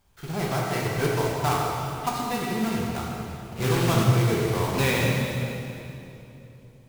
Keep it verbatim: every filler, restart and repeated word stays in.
주사위 맞다 이거 별거 없다. 확신되는 생명이 있다. 이런 건 저희가 있어. 네.